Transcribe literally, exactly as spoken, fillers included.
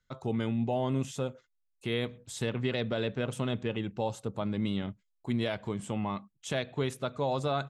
come un bonus che servirebbe alle persone per il post pandemia. Quindi ecco, insomma, c'è questa cosa